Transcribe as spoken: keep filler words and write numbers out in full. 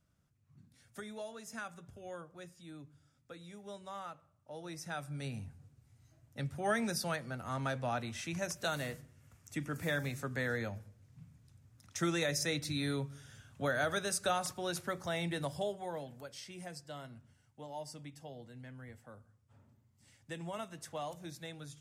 For you always have the poor with you, but you will not always have me. In pouring this ointment on my body, she has done it to prepare me for burial. Truly I say to you, wherever this gospel is proclaimed in the whole world, what she has done will also be told in memory of her. Then one of the twelve, whose name was